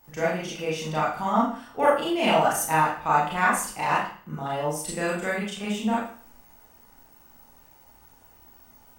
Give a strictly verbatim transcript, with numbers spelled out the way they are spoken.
drug education dot com or email us at podcast at miles to go drug education dot com.